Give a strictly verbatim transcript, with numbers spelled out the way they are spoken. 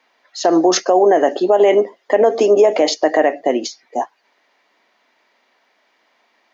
Se'n busca una d'equivalent que no tingui aquesta característica.